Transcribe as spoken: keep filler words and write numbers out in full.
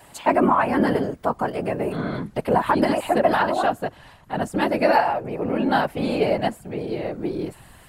مش حاجه معينه للطاقه الايجابيه. لكن لو حد بيحب معلش، انا سمعت كده بيقولوا لنا في ناس بي, بي